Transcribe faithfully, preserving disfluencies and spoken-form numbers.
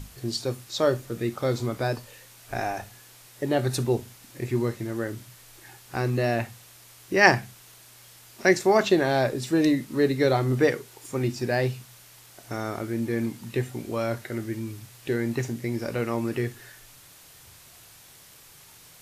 and stuff. Sorry for the clothes on my bed. Uh, inevitable if you work in a room. And uh, yeah, thanks for watching. Uh, it's really, really good. I'm a bit funny today. Uh, I've been doing different work and I've been doing different things that I don't normally do.